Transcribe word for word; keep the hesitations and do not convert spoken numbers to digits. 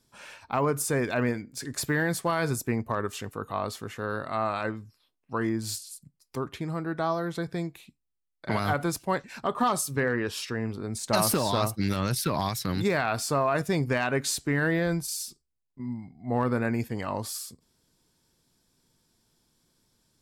I would say, I mean, experience-wise, it's being part of Stream for a Cause for sure. Uh, I've raised thirteen hundred dollars, I think, wow. at this point, across various streams and stuff. That's still so, awesome, though. That's still awesome. Yeah, so I think that experience, more than anything else,